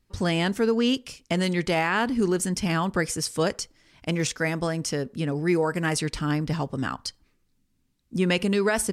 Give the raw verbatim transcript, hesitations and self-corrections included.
plan for the week. And then your dad, who lives in town, breaks his foot and you're scrambling to, you know, reorganize your time to help him out. You make a new recipe